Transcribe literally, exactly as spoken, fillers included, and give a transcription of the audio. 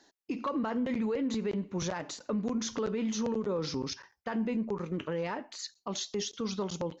I com van de lluents i ben posats, amb uns clavells olorosos, tan ben conreats, els testos dels voltants.